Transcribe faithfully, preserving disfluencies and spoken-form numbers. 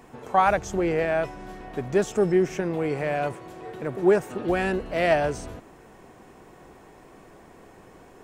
products we have, the distribution we have, and with, when, as